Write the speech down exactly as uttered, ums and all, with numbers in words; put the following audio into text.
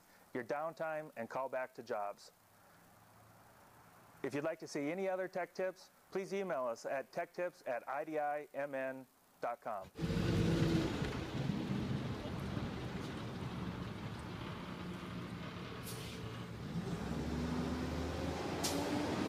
your downtime, and call back to jobs. If you'd like to see any other tech tips, please email us at tech tips at I D I M N dot com.